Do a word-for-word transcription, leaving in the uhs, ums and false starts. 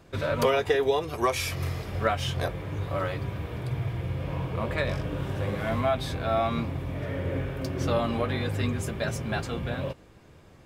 Okay, one, rush. Rush. Yeah. All right. Okay, thank you very much. Um, so, and what do you think is the best metal band?